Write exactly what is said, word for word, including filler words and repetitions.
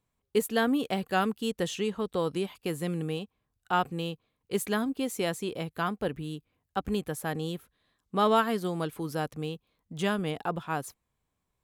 اسلامی احکام کی تشریح و توضیح کے ضمن میں آپ نے اسلام کے سیاسی احکام پر بھی اپنی تصانیف مواعظ و ملفوظات میں جامع ابحاث